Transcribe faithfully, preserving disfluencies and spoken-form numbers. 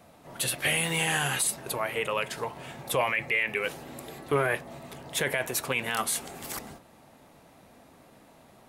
which is a pain in the ass. That's why I hate electrical. That's why I'll make Dan do it. But check out this clean house.